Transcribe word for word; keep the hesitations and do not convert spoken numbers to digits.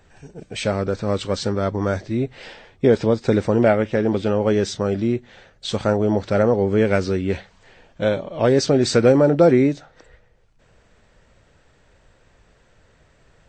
شهادت حاج قاسم و ابو مهدی یه ارتباط تلفنی برقرار کردیم با جناب آقای اسماعیلی، سخنگوی محترم قوه قضاییه. آقای اسماعیلی صدای منو دارید؟